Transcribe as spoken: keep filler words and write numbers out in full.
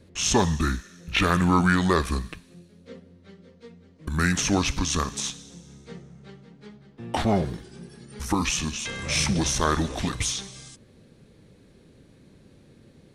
Sunday, January eleventh. The Main Source presents Chrome versus Suicidal Clips.